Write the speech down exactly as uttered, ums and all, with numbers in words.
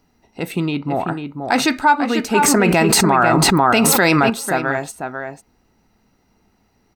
If you need more. If you need more. I should probably I should take probably some again take tomorrow. Some again tomorrow. Thanks very much, Thanks Severus. Very much, Severus.